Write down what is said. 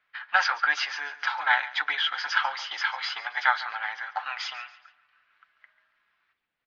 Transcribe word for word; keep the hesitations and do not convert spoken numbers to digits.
那首歌其实后来就被说是抄袭，抄袭那个叫什么来着，空心。